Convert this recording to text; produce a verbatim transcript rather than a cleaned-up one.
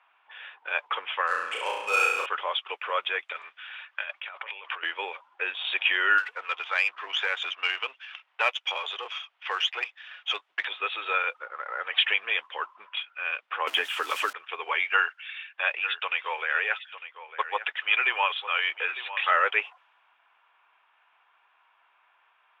uh, confirmed on the Lutford Hospital project, and uh, capital approval is secured and the design process is moving. That's positive, firstly, so because this is a an extremely important uh, project for Lutford and for the wider uh, East Donegal area. But what the community wants now is clarity.